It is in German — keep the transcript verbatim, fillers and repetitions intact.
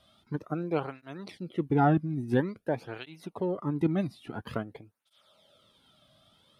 mit anderen Menschen zu bleiben, senkt das Risiko, an Demenz zu erkranken.